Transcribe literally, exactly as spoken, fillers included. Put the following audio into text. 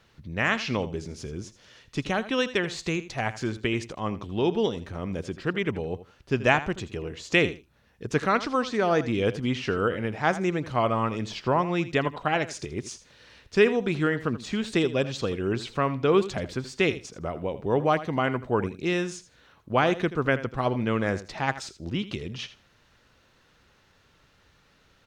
national businesses to calculate their state taxes based on global income that's attributable to that particular state. It's a controversial idea, to be sure, and it hasn't even caught on in strongly Democratic states. Today we'll be hearing from two state legislators from those types of states about what worldwide combined reporting is, why it could prevent the problem known as tax leakage,